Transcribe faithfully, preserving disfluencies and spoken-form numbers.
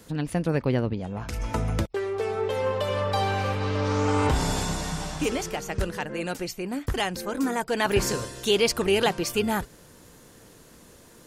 en el centro de Collado Villalba. ¿Tienes casa con jardín o piscina? Transfórmala con Abrisur. ¿Quieres cubrir la piscina